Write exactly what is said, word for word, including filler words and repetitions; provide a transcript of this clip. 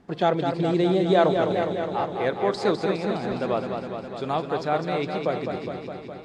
प्रचार में दिख नहीं रही है, ये आरोप कर रहे हैं। आप एयरपोर्ट से उतरे हैं अहमदाबाद, चुनाव प्रचार में एक ही पार्टी दिखी।